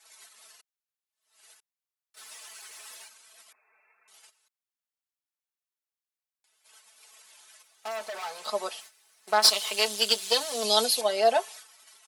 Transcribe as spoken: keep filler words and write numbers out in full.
اه طبعا، يا خبر، بعشق الحاجات دي جدا من وانا صغيرة.